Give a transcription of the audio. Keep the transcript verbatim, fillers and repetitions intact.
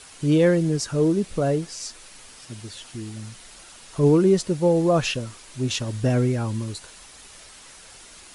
"Here in this holy place," said the steward, "holiest of all Russia, we shall bury our most